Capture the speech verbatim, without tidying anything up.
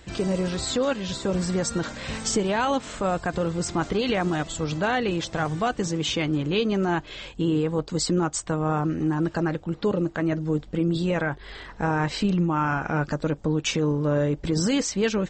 Кинорежиссер, режиссер известных сериалов, которые вы смотрели, а мы обсуждали, и «Штрафбат», и «Завещание Ленина», и вот восемнадцатого на канале «Культура» наконец будет премьера фильма, который получил и призы, свежего